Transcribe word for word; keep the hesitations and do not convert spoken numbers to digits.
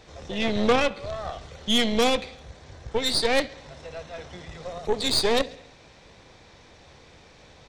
You mug! You mug! What'd you say? I said I know who you are. What'd you say?